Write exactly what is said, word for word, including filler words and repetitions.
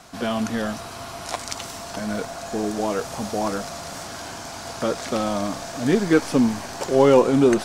down here, and it will water, pump water. But uh, I need to get some oil into the